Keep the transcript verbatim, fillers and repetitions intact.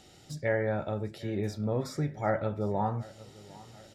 This area of the key is mostly part of the long